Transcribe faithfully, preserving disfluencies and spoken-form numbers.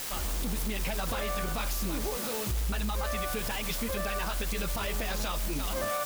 Du bist mir in keiner Weise gewachsen. Meine Mama hat dir die Flöte eingespielt und deine Hand wird dir eine Pfeife erschaffen.